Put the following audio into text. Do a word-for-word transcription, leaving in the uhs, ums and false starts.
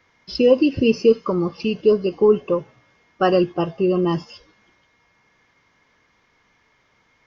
Reconoció edificios como sitios de culto para el partido nazi.